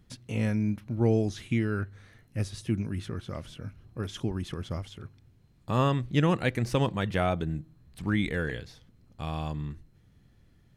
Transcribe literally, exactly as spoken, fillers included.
and roles here as a student resource officer or a school resource officer? Um, you know what? I can sum up my job in three areas. Um,